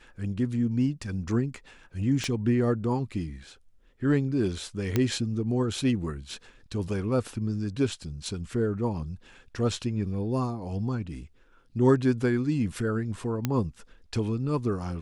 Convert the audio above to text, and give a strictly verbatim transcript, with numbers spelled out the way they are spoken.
and give you meat and drink, and you shall be our donkeys." Hearing this, they hastened the more seawards, till they left them in the distance, and fared on, trusting in Allah Almighty. Nor did they leave faring for a month, till another island